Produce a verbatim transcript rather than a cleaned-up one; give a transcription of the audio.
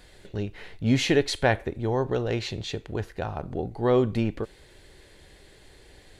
You should expect that your relationship with God will grow deeper.